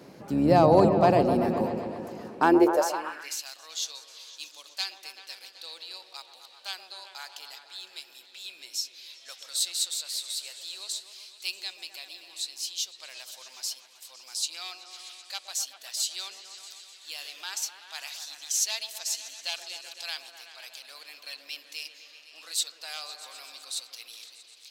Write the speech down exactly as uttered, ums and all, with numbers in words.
Actividad hoy para el INACO. Ande está haciendo un desarrollo importante en territorio, apostando a que las pymes, MIPYMES, los procesos asociativos tengan mecanismos sencillos para la formación, capacitación y además para agilizar y facilitarles los trámites para que logren realmente un resultado económico sostenible.